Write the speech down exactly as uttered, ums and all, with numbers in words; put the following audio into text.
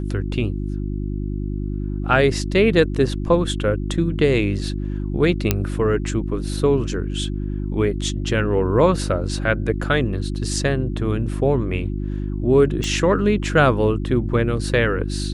thirteenth. I stayed at this posta two days, waiting for a troop of soldiers, which General Rosas had the kindness to send to inform me would shortly travel to Buenos Aires.